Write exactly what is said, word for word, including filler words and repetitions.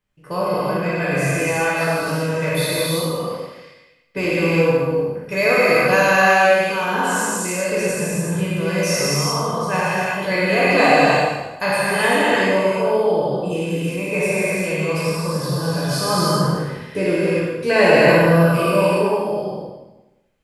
Lo cual me parecía absolutamente absurdo, pero creo que cada vez más veo que se está cumpliendo eso, ¿no? O sea, en realidad, claro, al final el ojo y el que tiene que hacer este diagnóstico, pues es una persona, pero claro, cuando el ojo